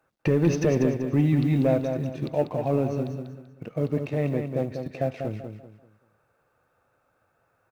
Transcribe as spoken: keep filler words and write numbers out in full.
Devastated, Bree relapsed into alcoholism, but overcame it thanks to Catherine.